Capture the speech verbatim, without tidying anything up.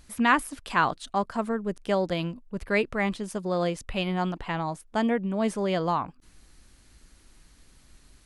This massive couch, all covered with gilding, with great branches of lilies painted on the panels, thundered noisily along.